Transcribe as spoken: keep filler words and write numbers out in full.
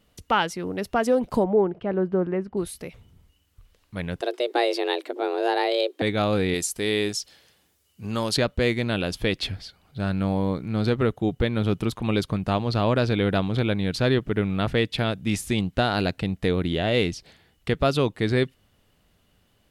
espacio, un espacio en común que a los dos les guste. Bueno, otro tip adicional que podemos dar ahí pegado de este es no se apeguen a las fechas. O sea, no, no se preocupen, nosotros como les contábamos ahora celebramos el aniversario, pero en una fecha distinta a la que en teoría es. ¿Qué pasó? Que ese